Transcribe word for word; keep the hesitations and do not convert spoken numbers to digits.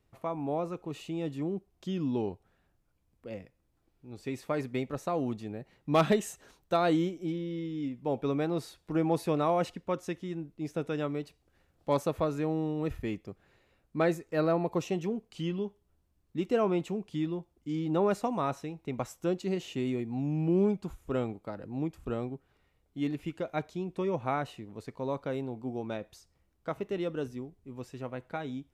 A famosa coxinha de um quilo. É, não sei se faz bem pra saúde, né? Mas tá aí e, bom, pelo menos pro emocional, acho que pode ser que instantaneamente possa fazer um efeito. Mas ela é uma coxinha de um quilo, literalmente um quilo, e não é só massa, hein? Tem bastante recheio e muito frango, cara, muito frango. E ele fica aqui em Toyohashi, você coloca aí no Google Maps Cafeteria Brasil e você já vai cair